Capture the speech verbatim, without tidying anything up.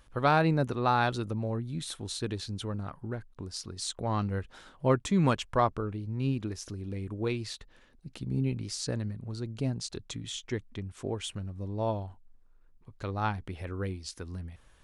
providing that the lives of the more useful citizens were not recklessly squandered or too much property needlessly laid waste. The community sentiment was against a too strict enforcement of the law, but Calliope had raised the limit.